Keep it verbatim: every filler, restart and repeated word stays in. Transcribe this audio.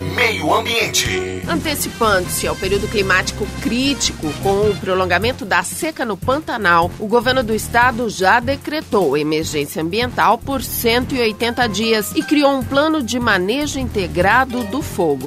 Meio Ambiente. Antecipando-se ao período climático crítico com o prolongamento da seca no Pantanal, o governo do estado já decretou emergência ambiental por cento e oitenta dias e criou um plano de manejo integrado do fogo.